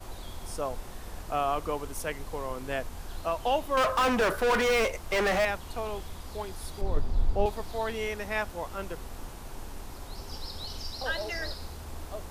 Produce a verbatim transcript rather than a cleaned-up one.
So uh, I'll go with the second quarter on that. Uh, over under forty-eight and a half total points scored. Over forty-eight and a half or under? Under. Oh,